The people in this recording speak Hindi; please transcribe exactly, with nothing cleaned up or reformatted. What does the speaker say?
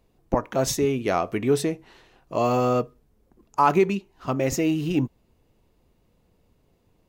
पॉडकास्ट से या वीडियो से। आगे भी हम ऐसे ही